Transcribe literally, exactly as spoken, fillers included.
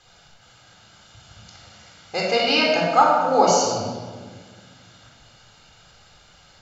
Это лето как осень.